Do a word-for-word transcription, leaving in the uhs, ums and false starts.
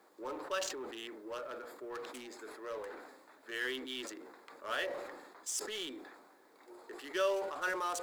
One question would be, what are the four keys to throwing? Very easy. All right? Speed. If you go one hundred miles